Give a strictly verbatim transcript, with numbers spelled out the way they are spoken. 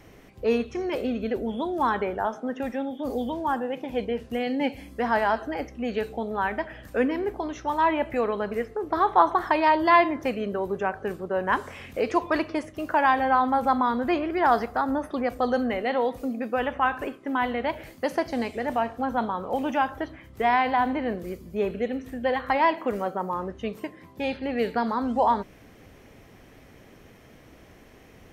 Eğitimle ilgili uzun vadeli, aslında çocuğunuzun uzun vadedeki hedeflerini ve hayatını etkileyecek konularda önemli konuşmalar yapıyor olabilirsiniz. Daha fazla hayaller niteliğinde olacaktır bu dönem. E, çok böyle keskin kararlar alma zamanı değil, birazcık daha nasıl yapalım, neler olsun gibi böyle farklı ihtimallere ve seçeneklere bakma zamanı olacaktır. Değerlendirin diyebilirim sizlere, hayal kurma zamanı çünkü keyifli bir zaman bu an.